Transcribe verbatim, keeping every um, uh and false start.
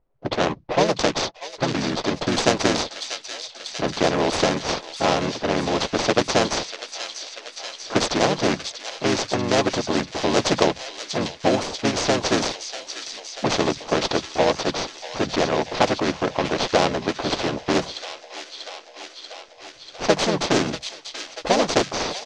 Politics can be used in two senses, in a general sense and in a more specific sense. Christianity is inevitably political in both these senses. We shall look first at politics, the general category for understanding the Christian faith. Section two. Politics